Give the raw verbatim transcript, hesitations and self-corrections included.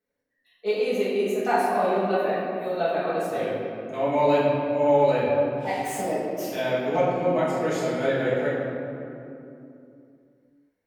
It is, it is, that's oh, you'll love it, you'll love it, honestly. Yeah. No, I'm all in, all in. Excellent. Um, the one the one wax brush, I'm very, very quick